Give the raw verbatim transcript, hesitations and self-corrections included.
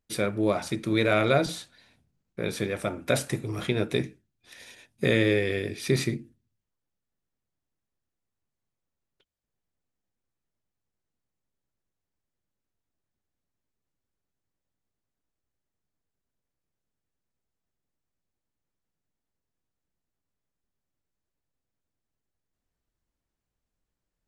sea, buah, si tuviera alas, eh, sería fantástico, imagínate. Eh, sí, sí.